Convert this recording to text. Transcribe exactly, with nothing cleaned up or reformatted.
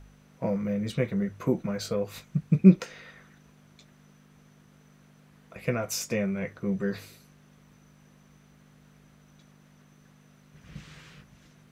Oh man, he's making me poop myself. I cannot stand that goober.